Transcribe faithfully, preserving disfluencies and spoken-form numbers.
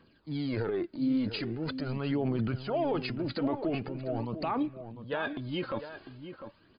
ігри. І чи був ти знайомий до цього, чи був в тебе комп умовно там? Я їхав, їхав.